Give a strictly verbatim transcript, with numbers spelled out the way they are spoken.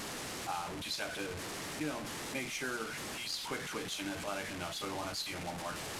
Uh, we just have to, you know, make sure he's quick twitch and athletic enough, so we want to see him one more.